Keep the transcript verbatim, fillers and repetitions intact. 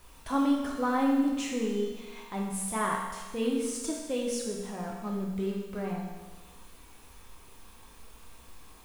Tommy climbed the tree and sat face to face with her on the big branch.